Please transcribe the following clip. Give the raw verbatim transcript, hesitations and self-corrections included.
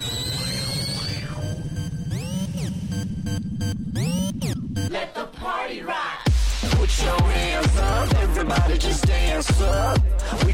Let the party rock. Put your hands up, everybody just dance up. We